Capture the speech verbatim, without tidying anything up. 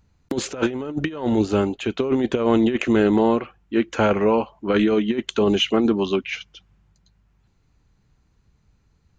مستقیما بیاموزند چطور میتوان یک معمار، یک طراح و یا یک دانشمند بزرگ شد.